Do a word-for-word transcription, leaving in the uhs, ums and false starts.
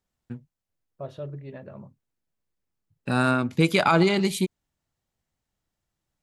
Başardık yine de ama. Ee, peki Arya ile şey